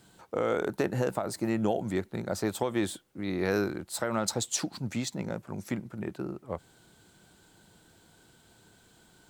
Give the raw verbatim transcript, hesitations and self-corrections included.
Øh, den havde faktisk en enorm virkning. Altså, jeg tror, vi, vi havde tre hundrede og halvtreds tusind visninger på nogle film på nettet, og